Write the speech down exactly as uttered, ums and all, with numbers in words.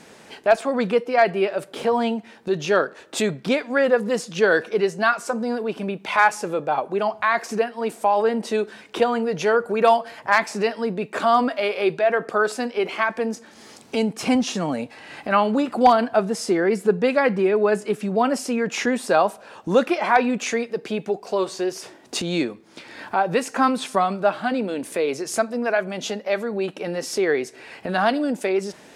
That's where we get the idea of killing the jerk. To get rid of this jerk, it is not something that we can be passive about. We don't accidentally fall into killing the jerk. We don't accidentally become a, a better person. It happens intentionally. And on week one of the series, the big idea was, if you want to see your true self, look at how you treat the people closest to you. Uh, this comes from the honeymoon phase. It's something that I've mentioned every week in this series. And the honeymoon phase is